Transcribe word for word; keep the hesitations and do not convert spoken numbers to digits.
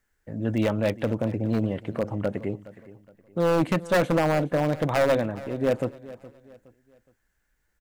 যদি আমরা একটা দোকান থেকে নিয়ে নিই আর কি প্রথমটা থেকে। তো এই ক্ষেত্রে আসলে আমার তেমন একটা ভালো লাগে না, এই যে এত